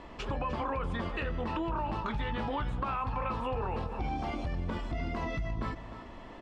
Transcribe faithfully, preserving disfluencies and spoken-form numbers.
чтобы бросить эту дуру где-нибудь на амбразуру.